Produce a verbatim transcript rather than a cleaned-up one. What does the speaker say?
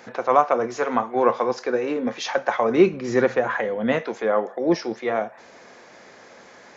انت طلعت على جزيرة مهجورة خلاص كده، ايه مفيش حد حواليك، جزيرة فيها حيوانات وفيها وحوش وفيها